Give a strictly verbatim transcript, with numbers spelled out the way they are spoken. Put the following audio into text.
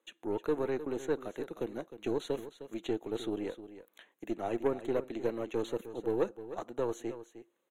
බ්‍රෝකර්වරයෙකු ලෙස කටයුතු කරන ජෝසප් විජේකුලසූරිය. ඉතින් ආයුබෝවන් කියලා පිළිගන්නවා ජෝසප් ඔබව අද දවසේ